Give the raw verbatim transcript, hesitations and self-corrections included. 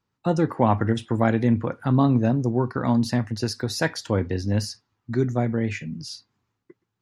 Other cooperatives provided input, among them the worker-owned San Francisco sex toy business, Good Vibrations.